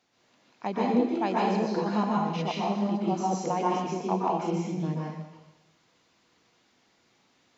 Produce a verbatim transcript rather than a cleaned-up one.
Identity prices will come up in the short term because supply is still outpacing demand.